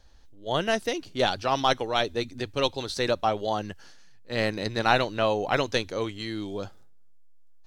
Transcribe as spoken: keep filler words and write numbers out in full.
one, I think. Yeah, John Michael Wright. They they put Oklahoma State up by one, and and then I don't know. I don't think O U.